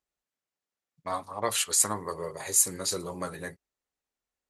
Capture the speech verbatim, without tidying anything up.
ما ما اعرفش، بس انا ب- ب- بحس الناس اللي هم اللي هناك